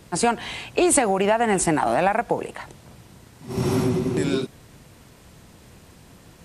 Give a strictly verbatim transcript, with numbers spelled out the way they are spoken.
y Seguridad en el Senado de la República.